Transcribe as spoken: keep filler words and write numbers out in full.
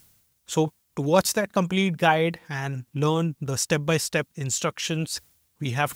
So to watch that complete guide and learn the step-by-step instructions, we have